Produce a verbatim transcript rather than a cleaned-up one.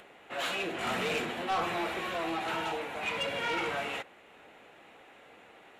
Amin. Amin.